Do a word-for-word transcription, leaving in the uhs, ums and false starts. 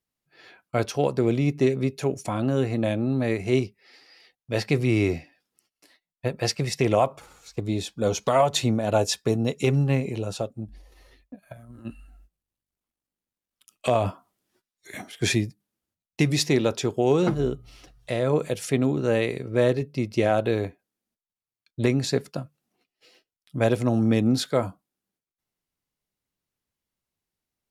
Og jeg tror, det var lige der, vi to fangede hinanden med, hey, hvad skal vi, hvad, hvad skal vi stille op? Skal vi lave spørgeteam? Er der et spændende emne eller sådan? Øhm, og jeg skal sige, det vi stiller til rådighed, er jo at finde ud af, hvad er det, dit hjerte længes efter? Hvad er det for nogle mennesker,